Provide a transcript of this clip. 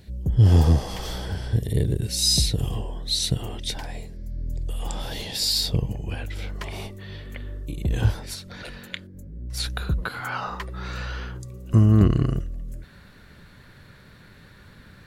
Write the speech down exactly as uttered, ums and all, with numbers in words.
Oh, it is so, so tight. Oh, you're so wet for me. Yes. It's a good girl. Mmm.